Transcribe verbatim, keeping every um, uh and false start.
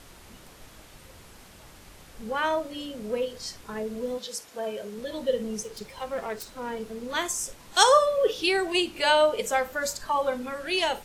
While we wait, I will just play a little bit of music to cover our time, unless... Oh, here we go! It's our first caller, Maria